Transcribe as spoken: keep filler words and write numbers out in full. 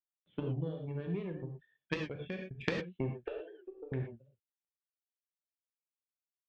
Судьба не намерена превращать участие данных в документах.